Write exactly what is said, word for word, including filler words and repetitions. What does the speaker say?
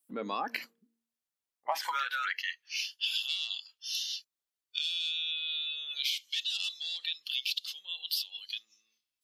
Wer mag? Was kommt jetzt, Blackie? Äh, Spinne am Morgen bringt Kummer und Sorgen.